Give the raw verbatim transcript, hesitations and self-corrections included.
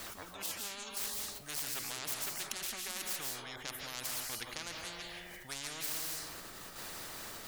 of the screens. This is a mast application guide, so you have mast for the canopy. We use